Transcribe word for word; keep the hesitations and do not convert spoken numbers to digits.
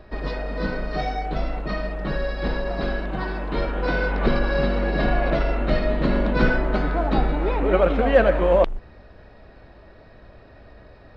Varsovia